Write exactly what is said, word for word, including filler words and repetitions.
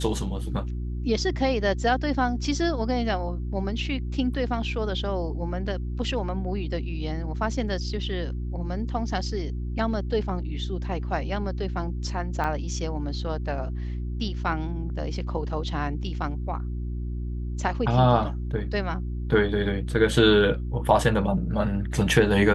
做什么是吧？也是可以的，只要对方，其实我跟你讲，我我们去听对方说的时候，我们的不是我们母语的语言，我发现的就是我们通常是要么对方语速太快，要么对方掺杂了一些我们说的地方的一些口头禅、地方话，才会听懂的，啊，对对吗？对对对，这个是我发现的蛮蛮准确的一个